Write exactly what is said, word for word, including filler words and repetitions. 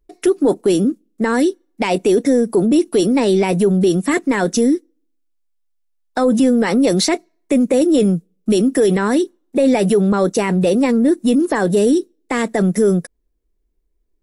rút một quyển, nói, đại tiểu thư cũng biết quyển này là dùng biện pháp nào chứ? Âu Dương Noãn nhận sách, tinh tế nhìn, mỉm cười nói, đây là dùng màu chàm để ngăn nước dính vào giấy, ta tầm thường